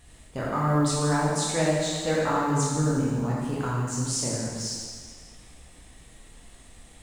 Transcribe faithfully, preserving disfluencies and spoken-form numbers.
Their arms were outstretched, their eyes burning like the eyes of seraphs.